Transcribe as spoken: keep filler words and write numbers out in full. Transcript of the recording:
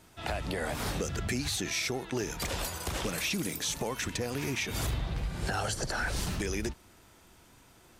Pat Garrett. But the peace is short-lived when a shooting sparks retaliation. Now is the time. Billy the